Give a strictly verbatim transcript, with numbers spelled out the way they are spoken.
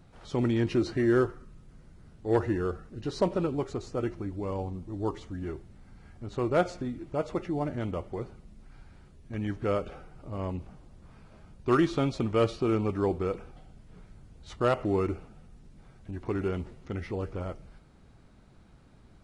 so many inches here or here. It's just something that looks aesthetically well and it works for you. And so that's the that's what you want to end up with. And you've got um, thirty cents invested in the drill bit, scrap wood, and you put it in, finish it like that.